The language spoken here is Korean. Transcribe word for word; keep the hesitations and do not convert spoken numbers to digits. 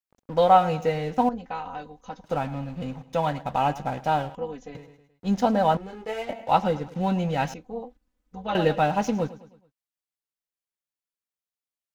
너랑 이제 성훈이가 알고 가족들 알면은 괜히 걱정하니까 말하지 말자. 그러고 이제 인천에 왔는데 와서 이제 부모님이 아시고 노발레발 하신 거지.